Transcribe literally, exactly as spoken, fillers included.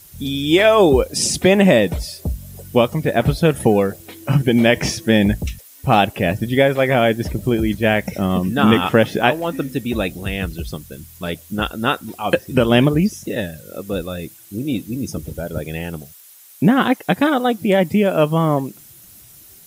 Yo, Spinheads. Welcome to episode four of the Next Spin podcast. Did you guys like how I just completely jacked um, nah, Nick Fresh? I, I want them to be like lambs or something. Like, not not obviously. The, the Lamelies? Yeah, but like, we need we need something better, like an animal. Nah, I, I kind of like the idea of, um,